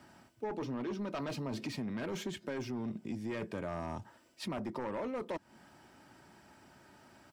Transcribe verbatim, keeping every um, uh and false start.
που όπως γνωρίζουμε τα μέσα μαζικής ενημέρωσης παίζουν ιδιαίτερα σημαντικό ρόλο.